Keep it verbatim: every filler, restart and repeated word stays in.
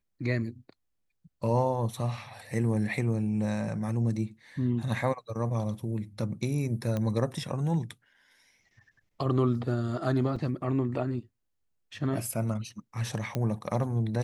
جامد. اه صح، حلوة حلوة المعلومة دي. مم. انا هحاول اجربها على طول. طب ايه، انت ما جربتش ارنولد؟ ارنولد، آه، اني بقى تعمل ارنولد اني عشان أ- استنى، هش- هشرحهولك. ارنولد ده